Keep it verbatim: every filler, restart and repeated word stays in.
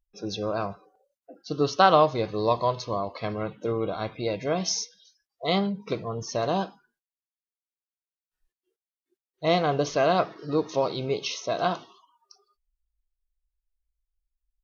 two zero L. So to start off, we have to log on to our camera through the I P address and click on Setup. And under Setup, look for Image Setup.